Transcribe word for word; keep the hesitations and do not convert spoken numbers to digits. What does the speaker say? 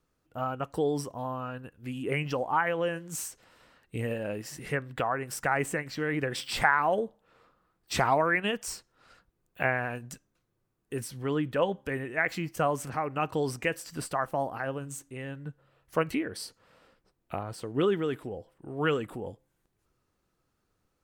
uh, Knuckles on the Angel Islands. Yeah, him guarding Sky Sanctuary. There's Chow. Chower in it. And it's really dope. And it actually tells how Knuckles gets to the Starfall Islands in Frontiers. Uh, so really, really cool. Really cool.